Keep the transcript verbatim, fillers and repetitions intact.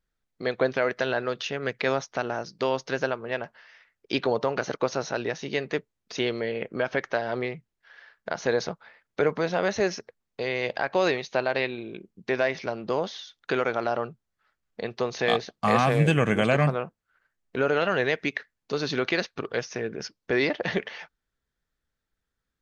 Me encuentra ahorita en la noche, me quedo hasta las dos tres de la mañana. Y como tengo que hacer cosas al día siguiente, sí me, me afecta a mí hacer eso. Pero pues a veces eh, acabo de instalar el Dead Island dos que lo regalaron. Ah, Entonces, ah, ¿dónde ese lo lo estoy regalaron? jugando. Y lo regalaron en Epic. Entonces, si lo quieres pr- este, des- pedir,